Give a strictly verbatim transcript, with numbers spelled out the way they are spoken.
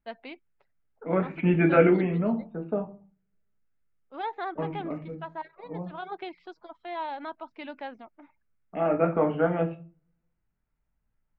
taper. Ouais, Franchement, c'est une c'était idée super cool d'Halloween, comme non? idée. C'est ça? Ouais, c'est un peu Ouais, comme ce qui se passe à Halloween, mais ouais. c'est vraiment quelque chose qu'on fait à n'importe quelle occasion. Ah, d'accord, je vais mettre.